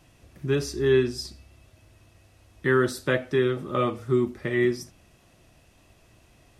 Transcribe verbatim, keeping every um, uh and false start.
This is irrespective of who pays.